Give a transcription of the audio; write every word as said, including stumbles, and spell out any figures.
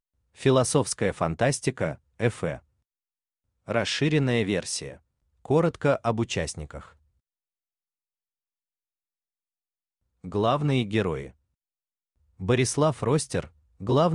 Философская фантастика, эф э. Расширенная версия. Коротко об участниках. Главные герои. Борислав Ростер, главный